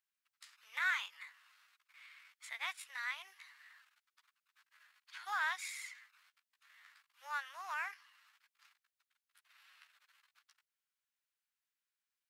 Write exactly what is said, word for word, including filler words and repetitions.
nine. So that's nine plus one more.